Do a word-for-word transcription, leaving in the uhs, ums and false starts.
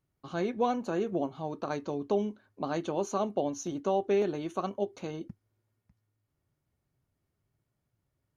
喺灣仔皇后大道東買咗三磅士多啤梨返屋企